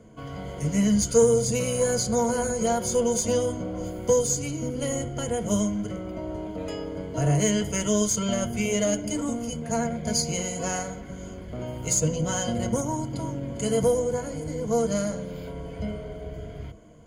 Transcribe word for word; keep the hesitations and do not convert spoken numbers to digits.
En estos días no hay absolución posible para el hombre. Para el feroz la fiera que ruge y canta ciega, ese animal remoto que devora y devora.